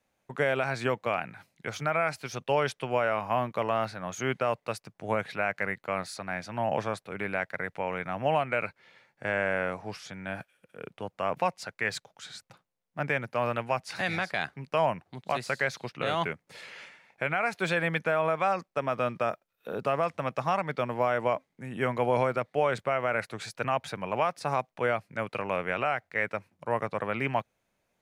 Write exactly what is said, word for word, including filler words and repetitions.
kokee lähes jokainen. Jos närästys on toistuvaa ja hankalaa, sen on syytä ottaa sitten puheeksi lääkärin kanssa. Näin sanoo osastoylilääkäri Pauliina Molander eh, HUSin eh, tuota, vatsakeskuksesta. Mä en tiedä, että on tämmöinen vatsakeskus. En mäkään. Mutta on. Mut vatsakeskus siis, löytyy. Ja närästys ei nimittäin ole välttämätöntä tai välttämättä harmiton vaiva, jonka voi hoitaa pois päiväjärjestyksestä napsimalla vatsahappoja, neutraloivia lääkkeitä, ruokatorven limakkeita